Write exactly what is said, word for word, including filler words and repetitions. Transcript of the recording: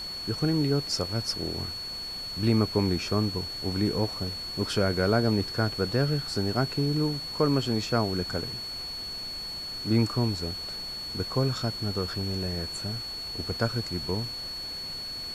יכולים להיות צרה צרורה, בלי מקום לישון בו ובלי אוכל, וכשהעגלה גם נתקעת בדרך זה נראה כאילו כל מה שנשאר הוא לקלל. במקום זאת, בכל אחת מהדרכים אל היצא הוא פתח את ליבו